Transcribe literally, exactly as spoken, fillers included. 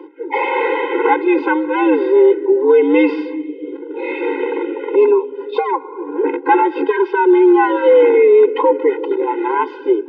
That is sometimes we miss, you know. So, can I share some topic in